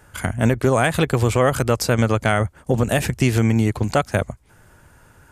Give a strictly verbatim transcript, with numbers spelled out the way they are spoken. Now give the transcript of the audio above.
En ik wil eigenlijk ervoor zorgen dat zij met elkaar op een effectieve manier contact hebben.